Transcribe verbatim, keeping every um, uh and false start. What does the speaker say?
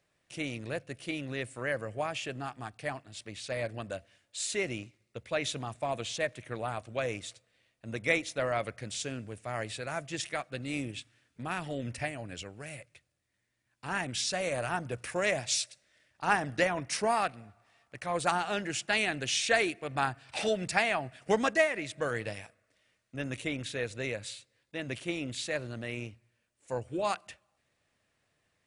king. Let the king live forever. Why should not my countenance be sad when the city, the place of my father's sepulchre, lieth waste, and the gates thereof are consumed with fire? He said, I've just got the news. My hometown is a wreck. I'm sad. I'm depressed. I am downtrodden because I understand the shape of my hometown where my daddy's buried at. And then the king says this, Then the king said unto me, For what